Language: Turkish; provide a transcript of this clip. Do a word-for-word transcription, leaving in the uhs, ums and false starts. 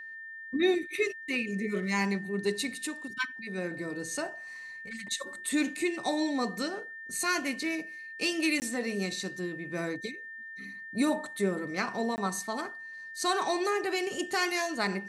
Mümkün değil diyorum yani burada. Çünkü çok uzak bir bölge orası. Ee, çok Türk'ün olmadığı, sadece İngilizlerin yaşadığı bir bölge. Yok diyorum ya, olamaz falan. Sonra onlar da beni İtalyan zannetti.